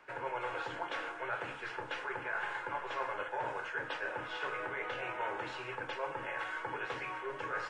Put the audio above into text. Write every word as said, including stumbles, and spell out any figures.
Going on a swing when I beat this freak out. I was on the ball, a trick to show you where it came on. Then she hit the floor now with a see-through dress.